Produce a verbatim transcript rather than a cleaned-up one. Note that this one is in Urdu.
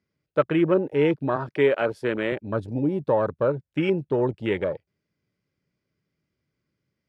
تقریباً ایک ماہ کے عرصے میں مجموعی طور پر تین توڑ کیے گئے۔